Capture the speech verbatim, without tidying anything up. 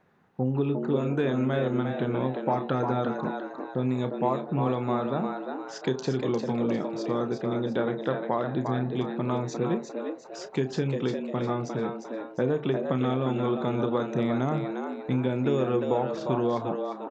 உங்களுக்கு வந்து என்வாயர்மெண்ட் என்னவோ பாட்டாக தான் இருக்கும். ஸோ நீங்கள் பாட் மூலமாக தான் ஸ்கெட்சருக்குள்ளே போக முடியும். ஸோ அதுக்கு நீங்கள் டேரெக்டாக பாட் டிசைன் கிளிக் பண்ணாலும் சரி, ஸ்கெட்சுன்னு கிளிக் பண்ணாலும் சரி, எதை கிளிக் பண்ணாலும் உங்களுக்கு வந்து பார்த்தீங்கன்னா இங்கே வந்து ஒரு பாக்ஸ் உருவாகும்.